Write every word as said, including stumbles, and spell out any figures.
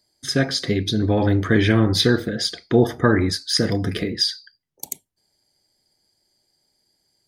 Sex tapes involving Prejean surfaced; both parties settled the case.